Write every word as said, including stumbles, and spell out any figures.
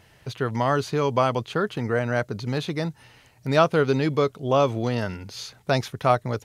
pastor of Mars Hill Bible Church in Grand Rapids, Michigan, and the author of the new book, Love Wins. Thanks for talking with